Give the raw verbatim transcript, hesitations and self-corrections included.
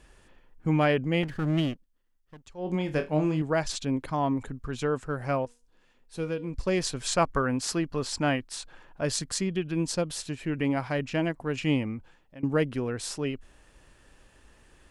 whom I had made her meet, had told me that only rest and calm could preserve her health, so that in place of supper and sleepless nights, I succeeded in substituting a hygienic regime and regular sleep.